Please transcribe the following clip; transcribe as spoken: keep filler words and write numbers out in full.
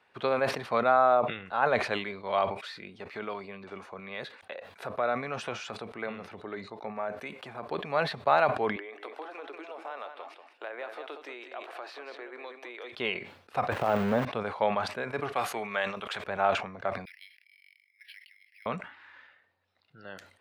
που τώρα δεύτερη φορά mm. άλλαξα λίγο άποψη για ποιο λόγο γίνονται οι δολοφονίες. Ε, θα παραμείνω ωστόσο σε αυτό που λέμε το ανθρωπολογικό κομμάτι και θα πω ότι μου άρεσε πάρα πολύ το πώς αντιμετωπίζουν τον θάνατο. Δηλαδή αυτό το ότι αποφασίζουν, παιδί μου, ότι okay, θα πεθάνουμε, το δεχόμαστε, δεν προσπαθούμε να το ξεπεράσουμε με κάποιον. Ναι.